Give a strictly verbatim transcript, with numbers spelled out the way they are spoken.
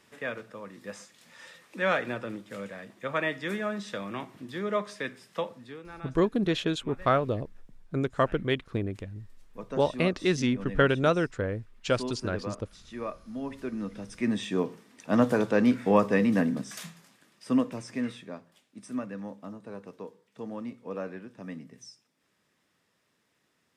てある通りです。では稲富兄弟、ヨハネじゅうよん章のじゅうろく節とじゅうなな節。The broken dishes were piled up, and the carpet made clean again, while Aunt Izzy prepared another tray just as nice as the first. 父はもう一人の助け主をあなた方にお与えになります。その助け主がいつまでもあなた方と共におられるためにです。